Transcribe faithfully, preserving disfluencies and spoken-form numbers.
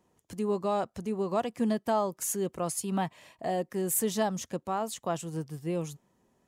Pediu agora, pediu agora que o Natal que se aproxima, que sejamos capazes, com a ajuda de Deus,